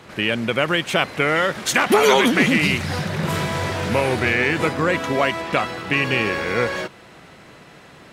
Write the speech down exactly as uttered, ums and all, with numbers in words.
The end of every chapter. Snap out of me! Moby, the great white duck, be near.